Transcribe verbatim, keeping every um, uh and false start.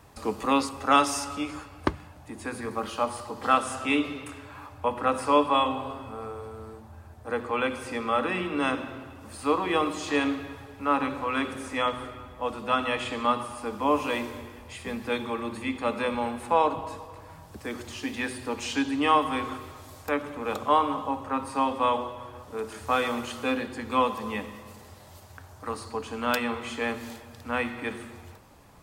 praskich, diecezji warszawsko-praskiej, opracował rekolekcje maryjne, wzorując się na rekolekcjach oddania się Matce Bożej świętego Ludwika de Montfort, tych trzydziestotrzydniowych, te, które on opracował, trwają cztery tygodnie. Rozpoczynają się najpierw